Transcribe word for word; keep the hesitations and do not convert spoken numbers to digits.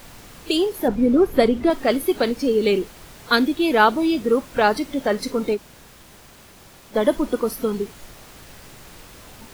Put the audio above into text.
Team సభ్యులు సరిగ్గా కలిసి పనిచేయలేరు. అందుకే రాబోయే గ్రూప్ ప్రాజెక్టు తలుచుకుంటే దడ పుట్టుకొస్తోంది.